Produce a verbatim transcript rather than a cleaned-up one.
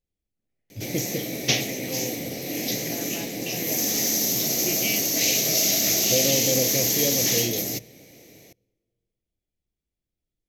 Pero una maquinaria exigente. Pero, pero ¿qué hacía lo que iba?